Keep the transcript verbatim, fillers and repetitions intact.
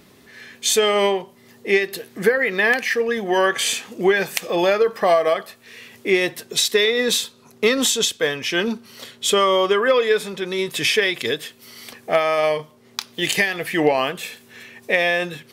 So it very naturally works with a leather product. It stays in suspension, so there really isn't a need to shake it. Uh, you can if you want. And